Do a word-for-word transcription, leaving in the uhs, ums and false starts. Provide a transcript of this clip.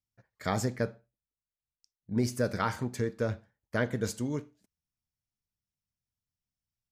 Krasecker, Mister Drachentöter, danke, dass du